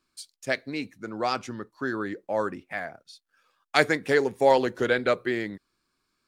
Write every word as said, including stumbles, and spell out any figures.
technique than Roger McCreary already has. I think Caleb Farley could end up being